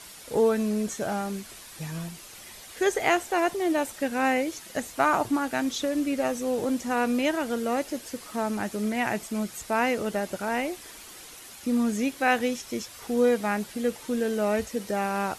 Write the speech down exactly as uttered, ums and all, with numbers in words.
Und ähm, ja, fürs Erste hat mir das gereicht. Es war auch mal ganz schön, wieder so unter mehrere Leute zu kommen, also mehr als nur zwei oder drei. Die Musik war richtig cool, waren viele coole Leute da